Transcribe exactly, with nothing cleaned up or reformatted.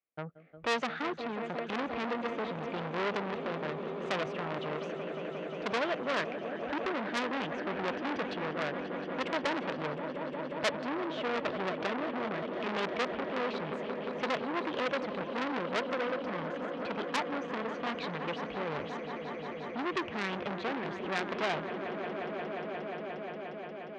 There is a high chance of independent decisions being ruled in your favor, say astrologers. Today at work, people in high ranks will be attentive to your work, which will benefit you. But do ensure that you have done your homework and made good preparations so that you will be able to perform your work-related tasks to the utmost satisfaction of your superiors. You will be kind and generous throughout the day.